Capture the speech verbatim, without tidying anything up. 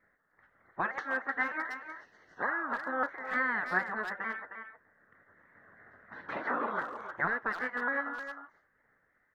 What are you doing for dinner? Oh, what's going on for dinner? What are you doing for dinner? You want to put dinner on?